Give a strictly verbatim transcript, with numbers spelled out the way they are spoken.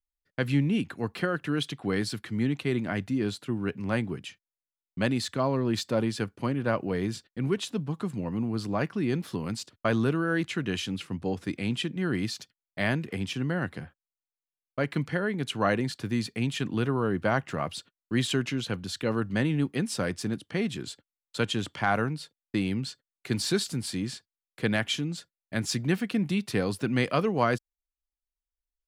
have unique or characteristic ways of communicating ideas through written language. Many scholarly studies have pointed out ways in which the Book of Mormon was likely influenced by literary traditions from both the ancient Near East and ancient America. By comparing its writings to these ancient literary backdrops, researchers have discovered many new insights in its pages, such as patterns, themes, consistencies, connections, and significant details that may otherwise